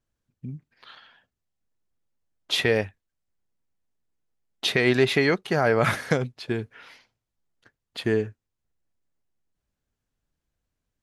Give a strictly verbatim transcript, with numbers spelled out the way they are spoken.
Ç. Ç ile şey yok ki hayvan. Ç. Ç.